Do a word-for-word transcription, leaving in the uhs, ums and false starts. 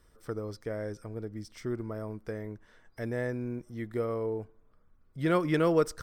for those guys. I'm going to be true to my own thing. And then you go, you know, you know what's